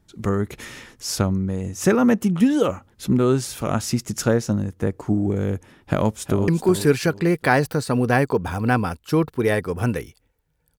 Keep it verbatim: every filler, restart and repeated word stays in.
som øh, selvom at de lyder som noget fra sidste tresserne, der kunne øh, have opstået. फिल्मको शीर्षकले कायस्थ समुदायको भावनामा चोट पुर्याएको भन्दै